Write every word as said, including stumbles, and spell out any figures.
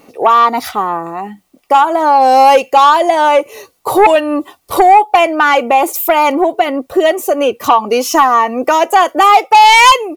ว่านะคะก็เลยก็เลยคุณผู้เป็น my best friend ผู้เป็นเพื่อนสนิทของดิฉันก็จะได้เป็น